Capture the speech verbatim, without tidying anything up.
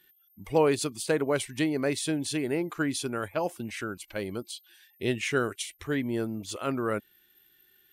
Employees of the state of West Virginia may soon see an increase in their health insurance payments. Insurance premiums under a